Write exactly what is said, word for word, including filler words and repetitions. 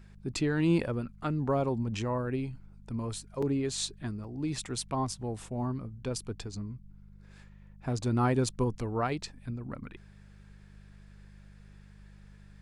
The tyranny of an unbridled majority, the most odious and the least responsible form of despotism, has denied us both the right and the remedy.